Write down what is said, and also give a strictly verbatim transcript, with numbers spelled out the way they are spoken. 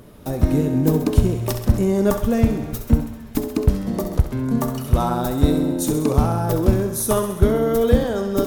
I get no kick in a plane, flying too high with some girl in the